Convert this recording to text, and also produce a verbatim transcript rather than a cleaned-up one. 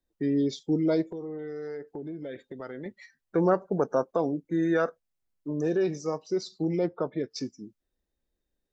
कि school life और college life के बारे में। तो मैं आपको बताता हूँ कि यार मेरे हिसाब से स्कूल लाइफ काफी अच्छी थी।